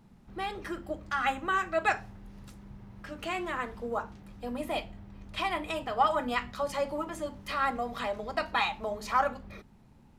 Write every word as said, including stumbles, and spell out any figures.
แม่งคือกูอายมากแล้วแบบคือแค่งานกูอะยังไม่เสร็จแค่นั้นเองแต่ว่าวันเนี้ยเขาใช้กูให้ไปซื้อชานมไข่มุกตั้งแต่แปดโมงเช้าแล้ว